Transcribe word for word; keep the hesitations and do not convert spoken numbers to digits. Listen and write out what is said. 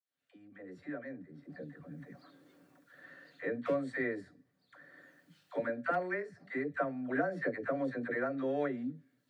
y merecidamente insistentes con el tema. Entonces, comentarles que esta ambulancia que estamos entregando hoy